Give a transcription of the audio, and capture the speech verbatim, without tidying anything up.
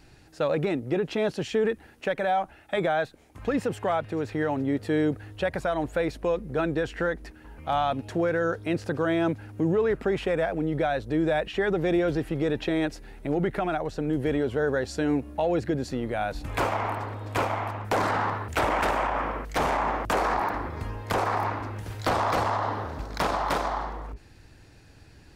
So again, get a chance to shoot it, check it out. Hey guys, please subscribe to us here on YouTube. Check us out on Facebook, Gun District, um, Twitter, Instagram. We really appreciate that when you guys do that. Share the videos if you get a chance, and we'll be coming out with some new videos very, very soon. Always good to see you guys.